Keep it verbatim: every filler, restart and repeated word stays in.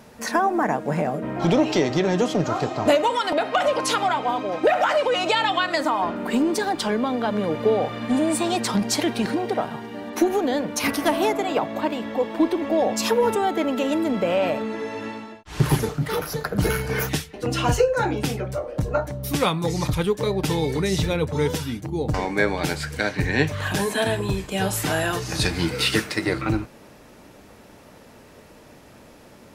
트라우마라고 해요. 부드럽게 얘기를 해줬으면 좋겠다. 내 보고는 몇 번이고 참으라고 하고 몇 번이고 얘기하라고 하면서 굉장한 절망감이 오고 인생의 전체를 뒤흔들어요. 부부는 자기가 해야 되는 역할이 있고 보듬고 채워줘야 되는 게 있는데 좀 자신감이 생겼다고 해야 되나? 술을 안 먹으면 가족하고 더 오랜 시간을 보낼 수도 있고 어, 메모하는 습관을 다른 사람이 되었어요. 여전히 티격태격하는